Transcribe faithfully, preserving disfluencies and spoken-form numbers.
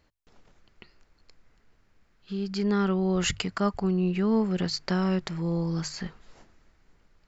единорожки как у нее вырастают волосы